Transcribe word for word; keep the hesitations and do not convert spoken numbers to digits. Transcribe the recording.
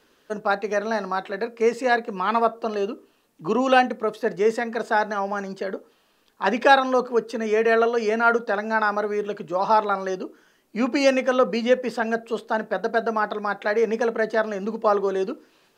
Party కార్యాలయంలో ఆయన మాట్లాడారు. కేసీఆర్కి మానవత్వం లేదు, గురువు లాంటి ప్రొఫెసర్ జయశంకర్ సార్ని అవమానించాడు. అధికారంలోకి వచ్చిన ఏడేళ్లలో ఏనాడు తెలంగాణ అమరవీరులకు జోహార్లు అనలేదు. యూపీ ఎన్నికల్లో బీజేపీ సంగతి చూస్తాను పెద్ద పెద్ద మాటలు మాట్లాడి ఎన్నికల ప్రచారంలో ఎందుకు పాల్గొలేదు,